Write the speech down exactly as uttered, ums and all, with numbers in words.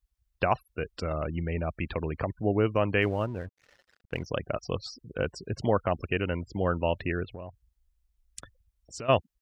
stuff that uh, you may not be totally comfortable with on day one, or things like that. So it's, it's it's more complicated and it's more involved here as well. So